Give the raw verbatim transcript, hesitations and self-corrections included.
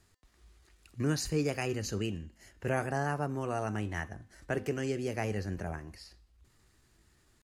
No es feia gaire sovint, però agradava molt a la mainada, perquè no hi havia gaires entrebancs.